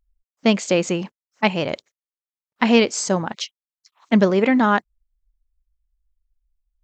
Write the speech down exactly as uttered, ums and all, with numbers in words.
Thanks, Stacy. I hate it. I hate it so much. And believe it or not,